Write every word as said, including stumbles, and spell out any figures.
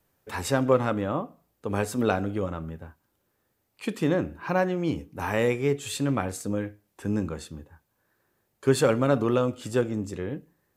다시 한번 하며 또 말씀을 나누기 원합니다. 큐티는 하나님이 나에게 주시는 말씀을 듣는 것입니다. 그것이 얼마나 놀라운 기적인지를